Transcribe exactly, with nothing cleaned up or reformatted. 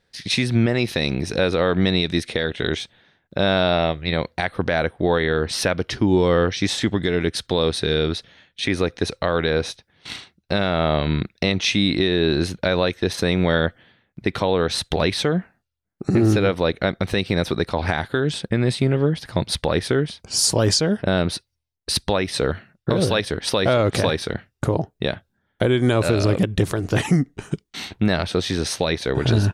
she's many things, as are many of these characters. Um, you know, acrobatic warrior, saboteur. She's super good at explosives. She's like this artist. Um, and she is, I like this thing where they call her a splicer. Mm. Instead of like, I'm thinking that's what they call hackers in this universe. They call them splicers. Slicer? Um, splicer. Really? Oh, slicer. Slicer. Oh, okay. Slicer. Cool. Yeah. I didn't know if it was uh, like a different thing. No, so she's a slicer, which is